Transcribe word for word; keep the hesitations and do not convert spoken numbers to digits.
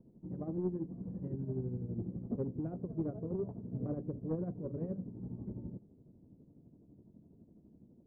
se va a abrir el, el, el plato giratorio para que pueda correr